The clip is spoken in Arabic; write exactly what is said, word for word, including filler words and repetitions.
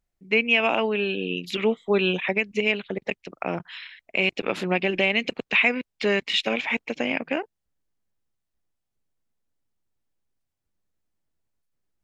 الدنيا بقى والظروف والحاجات دي هي اللي خلتك تبقى آه، تبقى في المجال ده؟ يعني انت كنت حابب ت- تشتغل في حتة تانية او كده؟